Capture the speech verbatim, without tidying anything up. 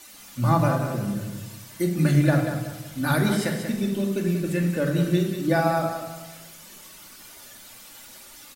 महाभारत के अंदर एक महिला नारी शक्ति के तौर पर रिप्रेजेंट कर रही है या